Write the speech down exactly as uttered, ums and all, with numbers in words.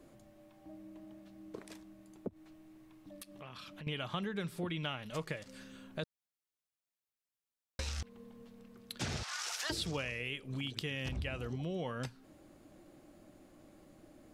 Ugh, I need one hundred forty-nine. Okay. This way we can gather more.